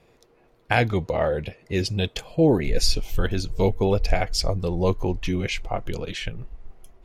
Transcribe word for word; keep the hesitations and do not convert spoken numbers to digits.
Agobard is notorious for his vocal attacks on the local Jewish population.